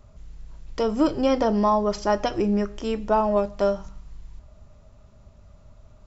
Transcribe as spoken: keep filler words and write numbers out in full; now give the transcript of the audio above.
the road near the mall was flooded with milky brown water